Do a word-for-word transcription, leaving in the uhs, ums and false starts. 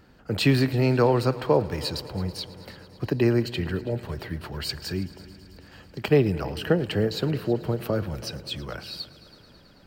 On Tuesday, Canadian dollar is up twelve basis points, with the daily exchange rate one point three four six eight. The Canadian dollar is currently trading at seventy-four point five one cents U S.